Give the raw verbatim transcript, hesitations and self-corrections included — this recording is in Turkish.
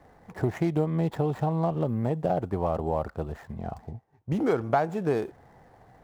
Köşeyi dönmeye çalışanlarla ne derdi var bu arkadaşın yahu? Bilmiyorum, bence de